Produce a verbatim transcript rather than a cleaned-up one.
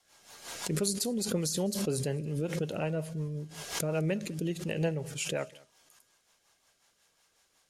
Die Position des Kommissionspräsidenten wird mit einer vom Parlament gebilligten Ernennung verstärkt.